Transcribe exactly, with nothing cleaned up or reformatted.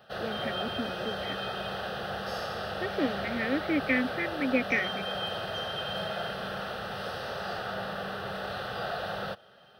ลองทำวิธีนี้ดูค่ะข้อสองนะคะก็คือการสร้างบรรยากาศ